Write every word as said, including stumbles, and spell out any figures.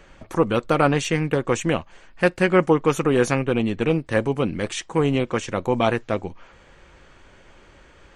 앞으로 몇 달 안에 시행될 것이며 혜택을 볼 것으로 예상되는 이들은 대부분 멕시코인일 것이라고 말했다고